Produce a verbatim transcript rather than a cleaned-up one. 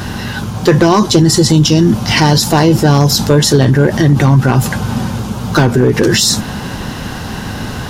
The Dodge Genesis engine has five valves per cylinder and downdraft carburetors.